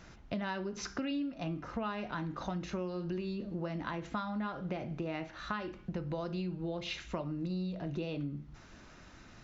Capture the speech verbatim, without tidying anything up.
And I would scream and cry uncontrollably when I found out that they have hid the body wash from me again.